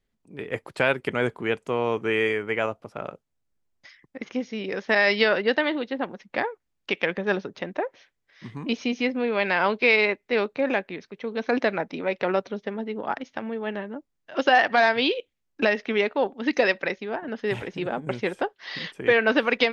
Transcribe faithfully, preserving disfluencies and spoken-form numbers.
eh, escuchar que no he descubierto de décadas pasadas. Es que sí, o sea, yo, yo también escucho esa música, que creo que es de los ochentas, Ujú. y sí, sí es muy buena, aunque tengo que la que yo escucho que es alternativa y que habla otros temas, digo, ay, está muy buena, ¿no? O sea, para mí la describiría como música depresiva, no soy depresiva, por cierto, Sí. pero no sé por qué